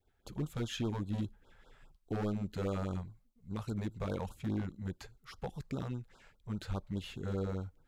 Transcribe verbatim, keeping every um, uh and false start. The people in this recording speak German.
die Unfallchirurgie und äh, mache nebenbei auch viel mit Sportlern und habe mich äh,